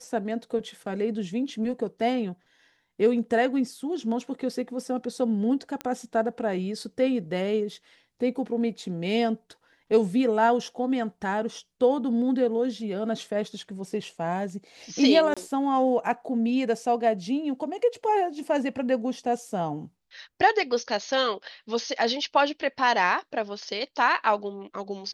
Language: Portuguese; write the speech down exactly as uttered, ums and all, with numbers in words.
orçamento que eu te falei, dos vinte mil que eu tenho, eu entrego em suas mãos, porque eu sei que você é uma pessoa muito capacitada para isso, tem ideias, tem comprometimento. Eu vi lá os comentários, todo mundo elogiando as festas que vocês fazem. Em Sim. relação ao, à comida, salgadinho, como é que a gente pode fazer para degustação? Para degustação, você, a gente pode preparar para você, tá? Algum, alguns